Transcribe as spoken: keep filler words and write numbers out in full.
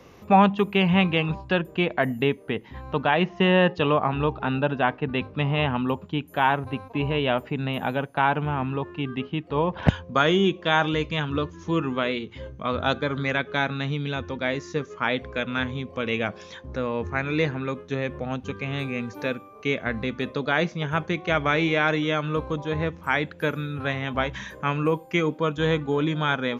पहुंच चुके हैं गैंगस्टर के अड्डे पे। तो गाइस चलो हम लोग अंदर जाके देखते हैं हम लोग की कार दिखती है या फिर नहीं। अगर कार में हम लोग की दिखी तो भाई कार लेके हम लोग फुर भाई, अगर मेरा कार नहीं मिला तो गाइस से फाइट करना ही पड़ेगा। तो फाइनली हम लोग जो है पहुंच चुके हैं गैंगस्टर के अड्डे पे। तो गाइस यहाँ पे क्या भाई यार ये हम लोग को जो है फाइट कर रहे हैं भाई, हम लोग के ऊपर जो है गोली मार रहे हैं।